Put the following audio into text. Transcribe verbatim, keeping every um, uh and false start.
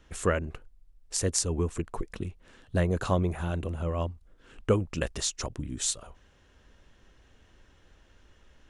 "Friend," said Sir Wilfrid quickly, laying a calming hand on her arm, "don't let this trouble you so."